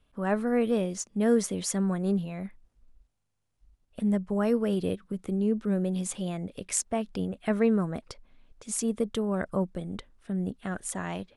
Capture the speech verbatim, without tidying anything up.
Whoever it is knows there's someone in here." And the boy waited with the new broom in his hand, expecting every moment to see the door opened from the outside.